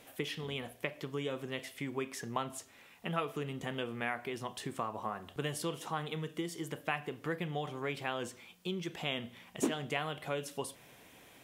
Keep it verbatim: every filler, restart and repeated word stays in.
efficiently and effectively over the next few weeks and months, and hopefully Nintendo of America is not too far behind. But then sort of tying in with this is the fact that brick and mortar retailers in Japan are selling download codes for